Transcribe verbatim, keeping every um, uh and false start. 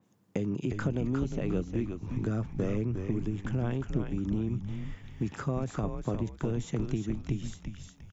An economist at a big Gulf bank who declined to be named because of political sensitivities